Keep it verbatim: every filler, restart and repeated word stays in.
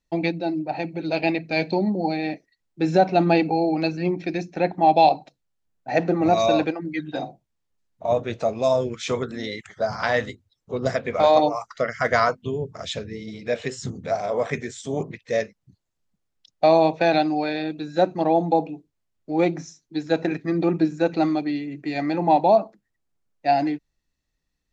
جدا بحب الاغاني بتاعتهم، وبالذات لما يبقوا نازلين في ديس تراك مع بعض. بحب المنافسه اللي اه بينهم جدا. اه بيطلعوا شغل بيبقى عالي، كل واحد بيبقى اه. يطلع اكتر حاجة عنده عشان ينافس ويبقى واخد السوق بالتالي. اه فعلا، وبالذات مروان بابلو ويجز، بالذات الاتنين دول بالذات لما بي... بيعملوا مع بعض يعني